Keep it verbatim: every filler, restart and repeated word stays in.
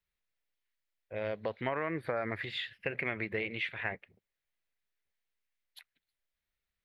أه بتمرن، فمفيش السلك ما بيضايقنيش في حاجة.